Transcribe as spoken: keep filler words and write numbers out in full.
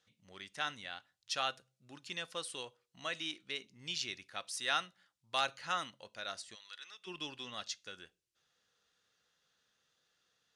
Moritanya, Çad, Burkina Faso, Mali ve Nijer'i kapsayan Barkhane operasyonlarını durdurduğunu açıkladı.